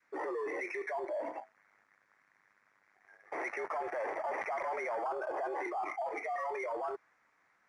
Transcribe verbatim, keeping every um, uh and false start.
Hello, C Q contest. C Q contest, Oscar Romeo one, Zanzibar. Oscar Romeo one.